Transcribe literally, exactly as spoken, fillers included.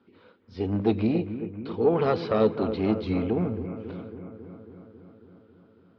زندگی تھوڑا سا تجھے جی لوں،